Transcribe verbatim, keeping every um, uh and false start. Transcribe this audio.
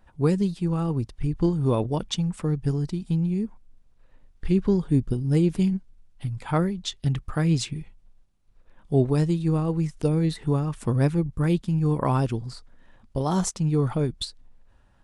Whether you are with people who are watching for ability in you, people who believe in, encourage, and praise you, or whether you are with those who are forever breaking your idols, blasting your hopes,